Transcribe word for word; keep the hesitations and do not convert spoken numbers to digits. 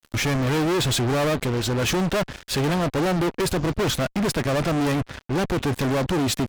José Moredes aseguraba que desde la Xunta seguirán apoyando esta propuesta y destacaba también la potencialidad turística